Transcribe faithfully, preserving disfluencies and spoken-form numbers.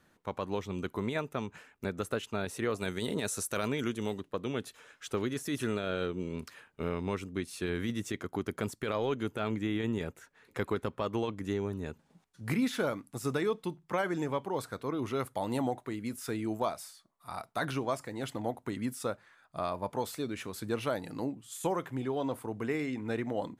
по подложным документам. Это достаточно серьезное обвинение. Со стороны люди могут подумать, что вы действительно, может быть, видите какую-то конспирологию там, где ее нет, какой-то подлог, где его нет. Гриша задает тут правильный вопрос, который уже вполне мог появиться и у вас. А также у вас, конечно, мог появиться вопрос следующего содержания. Ну, сорок миллионов рублей на ремонт.